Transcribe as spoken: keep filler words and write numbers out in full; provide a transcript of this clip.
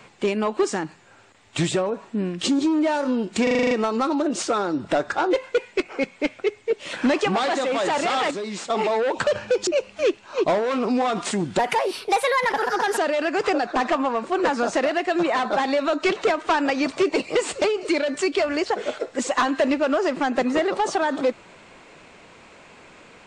dia ianao koa zany dio zao hoe kindrinyary ny tena namany sandakany maika isam-bahoaka ahoana moantsy ho dakay lasa aloha na sareraka tena daka mavafony nazo sareraka aleva kely ty afana iry ty dia zay idirantsika am'le sa antaniko anao zay fantanisa le fa sy raty ve